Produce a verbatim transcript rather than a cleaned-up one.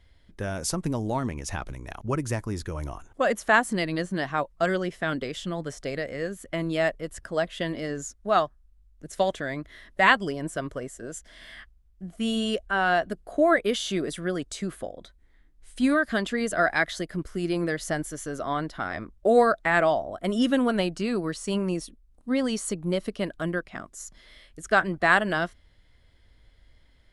Uh, something alarming is happening now. What exactly is going on? Well, it's fascinating, isn't it, how utterly foundational this data is, and yet its collection is, well, it's faltering badly in some places. The, uh, the core issue is really twofold. Fewer countries are actually completing their censuses on time, or at all. And even when they do, we're seeing these really significant undercounts. It's gotten bad enough